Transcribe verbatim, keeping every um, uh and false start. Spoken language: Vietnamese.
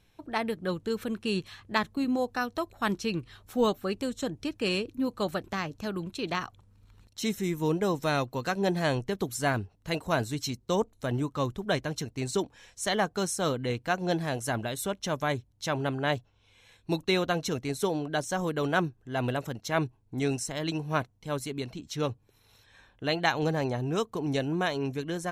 đã được đầu tư phân kỳ, đạt quy mô cao tốc hoàn chỉnh, phù hợp với tiêu chuẩn thiết kế, nhu cầu vận tải theo đúng chỉ đạo. Chi phí vốn đầu vào của các ngân hàng tiếp tục giảm, thanh khoản duy trì tốt và nhu cầu thúc đẩy tăng trưởng tín dụng sẽ là cơ sở để các ngân hàng giảm lãi suất cho vay trong năm nay. Mục tiêu tăng trưởng tín dụng đặt ra hồi đầu năm là mười lăm phần trăm nhưng sẽ linh hoạt theo diễn biến thị trường. Lãnh đạo Ngân hàng Nhà nước cũng nhấn mạnh việc đưa ra